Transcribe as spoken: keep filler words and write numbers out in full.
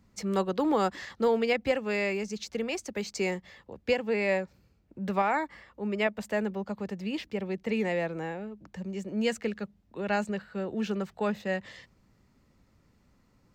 много думаю, но у меня первые, я здесь четыре месяца почти, первые два, у меня постоянно был какой-то движ, первые три, наверное, там несколько разных ужинов, кофе.